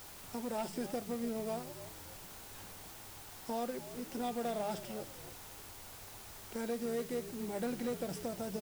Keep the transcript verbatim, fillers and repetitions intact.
अब राष्ट्रीय स्तर पर भी होगा। और इतना बड़ा राष्ट्र पहले जो एक एक मेडल के लिए तरसता था,